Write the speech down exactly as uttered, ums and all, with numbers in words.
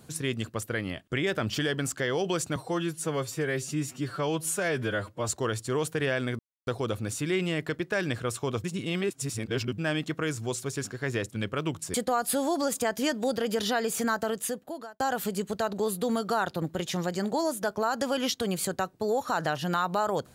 средних по стране. При этом Челябинская область находится во всероссийских аутсайдерах по скорости роста реальных доходов населения, капитальных расходов и инвестиций, даже динамики производства сельскохозяйственной продукции. Ситуацию в области ответ бодро держали сенаторы Цыпко, Гатаров и депутат Госдумы Гартунг. Причем в один голос докладывали, что не все так плохо, а даже наоборот.